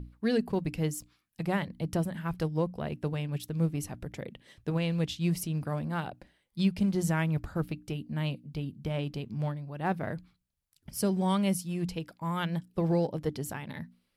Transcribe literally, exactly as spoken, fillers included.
really cool because, again, it doesn't have to look like the way in which the movies have portrayed, the way in which you've seen growing up. You can design your perfect date night, date day, date morning, whatever, so long as you take on the role of the designer.